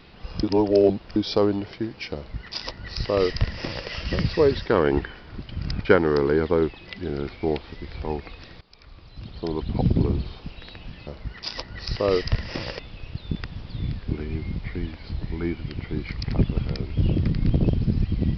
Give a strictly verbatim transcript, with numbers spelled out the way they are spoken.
I want to do so in the future. So that's the way it's going generally, although you know there's more to be told. Some of the poplars. So leave the trees, leave the trees should clap their hands.